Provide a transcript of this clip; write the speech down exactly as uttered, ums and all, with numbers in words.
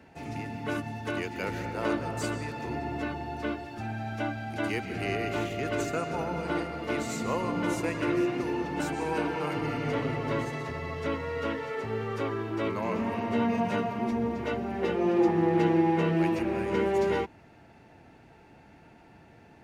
Где каштаны цветут, где плещется море, и солнце не ждут, словно милость, но не